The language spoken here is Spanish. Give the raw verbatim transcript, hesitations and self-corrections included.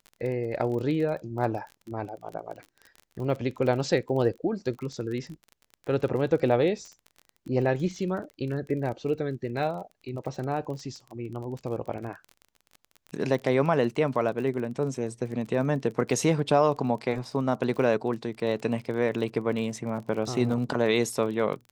eh, aburrida y mala, mala, mala, mala. Es una película, no sé, como de culto incluso le dicen, pero te prometo que la ves y es larguísima y no entiendes absolutamente nada y no pasa nada conciso. A mí no me gusta, pero para nada. Le cayó mal el tiempo a la película, entonces, definitivamente. Porque sí he escuchado como que es una película de culto y que tenés que verla y que es buenísima, pero sí, Ajá. nunca la he visto. Yo